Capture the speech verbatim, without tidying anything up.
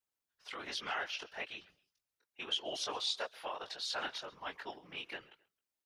Through his marriage to Peggy, he was also a stepfather to Senator Michael Meighen.